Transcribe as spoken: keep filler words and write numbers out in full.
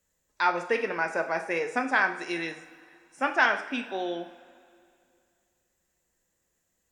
I was thinking to myself, I said, sometimes it is, sometimes people